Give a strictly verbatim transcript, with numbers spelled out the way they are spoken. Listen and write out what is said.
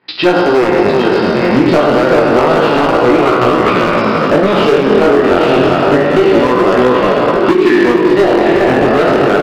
Just the way it is, just you talk about that knowledge, not what you want to understand. And also, you cover that, that is your life, which is your death, and the rest of